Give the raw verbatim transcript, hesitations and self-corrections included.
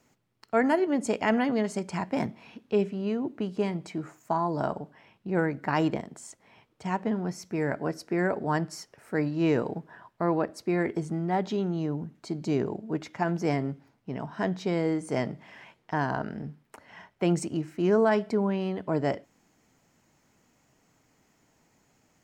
or not even say, I'm not even going to say tap in. If you begin to follow your guidance, tap in with Spirit, what Spirit wants for you, or what Spirit is nudging you to do, which comes in, you know, hunches and um, things that you feel like doing, or that